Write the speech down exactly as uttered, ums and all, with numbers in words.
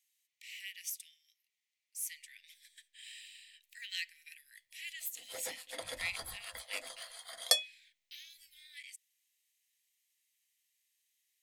pedestal syndrome, for lack of a better word. Pedestal syndrome, right? So it's like, all we want is